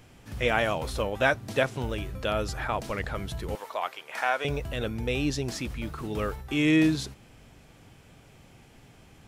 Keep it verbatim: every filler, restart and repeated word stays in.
A I O. So that definitely does help when it comes to overclocking. Having an amazing C P U cooler is